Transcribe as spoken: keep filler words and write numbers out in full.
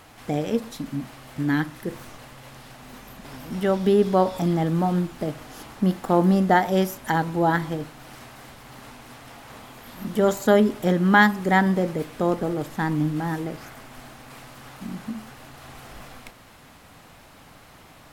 Technac. Yo vivo en el monte. Mi comida es aguaje. Yo soy el más grande de todos los animales. Uh-huh.